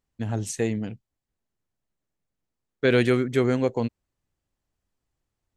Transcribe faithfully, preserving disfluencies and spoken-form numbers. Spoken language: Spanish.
Es Alzheimer. Pero yo, yo vengo a contar.